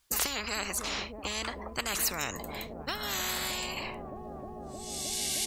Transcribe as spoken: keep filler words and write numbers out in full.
See you guys in the next one. Bye!